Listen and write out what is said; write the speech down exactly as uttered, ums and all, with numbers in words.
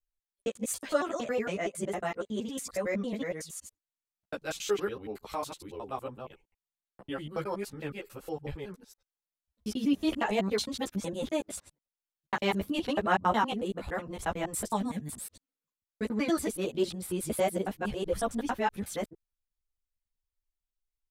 It's totally rare exhibit by eighty square meters. That's sure really will cost we a lot of money. You're going to get for full minutes. You think I am your Christmas this? I am thinking about how I may be harmless of and silence. With real estate agencies says that if my native substance of represent